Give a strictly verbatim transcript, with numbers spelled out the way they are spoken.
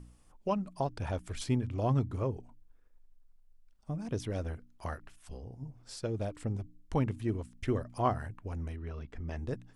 One ought to have foreseen it long ago. Well, that is rather artful, so that from the point of view of pure art one may really commend it.